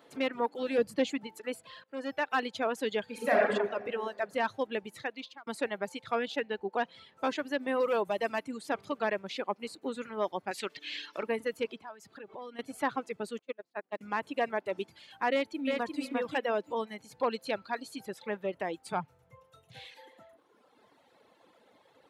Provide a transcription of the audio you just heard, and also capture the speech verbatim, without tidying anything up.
მიერ მოკლული ოცდაშვიდი წლის როზეტა ყალიჩევას ოჯახის წევრები შეხვდა პირველ ეტაპზე ახლობლების ხედვის ჩამოსვენებას ითხოვენ, შემდეგ უკვე ბავშვებზე მეურვეობა და მათი უსაფრთხო გარემოში ყოფნის უზრუნველყოფას სურთ. ორგანიზაცია კი თავის მხრივ პოლონეთის სახელმწიფოს უჩვენებს, რადგან მათი განმარტებით არაერთი მიმართვის მიუხედავად პოლონეთის პოლიციამ ქალის სიცოცხლე ვერ დაიცვა.